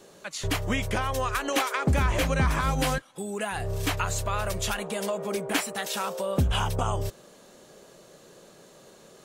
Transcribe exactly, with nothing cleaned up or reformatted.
We got one. I know I, I got hit with a high one. Who that? I spot him, try to get low, but he blasted that chopper. Hop out.